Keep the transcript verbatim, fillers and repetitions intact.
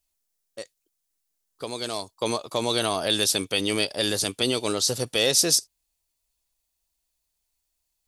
Eh, ¿Cómo que no? ¿Cómo, cómo que no? El desempeño, me- el desempeño con los F P S